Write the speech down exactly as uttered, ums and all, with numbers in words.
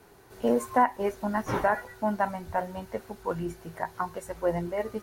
Esta es una ciudad fundamentalmente futbolística, aunque se pueden ver